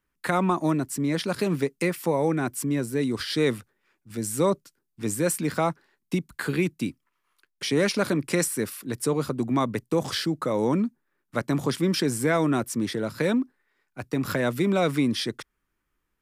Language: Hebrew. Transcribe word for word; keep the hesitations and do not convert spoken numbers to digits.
כמה הון עצמי יש לכם, ואיפה ההון העצמי הזה יושב. וזאת, וזה סליחה, טיפ קריטי. כשיש לכם כסף, לצורך הדוגמה, בתוך שוק ההון, ואתם חושבים שזה ההון העצמי שלכם, אתם חייבים להבין